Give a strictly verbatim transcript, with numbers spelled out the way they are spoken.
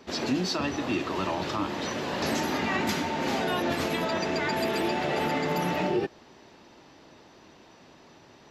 inside the vehicle at all times.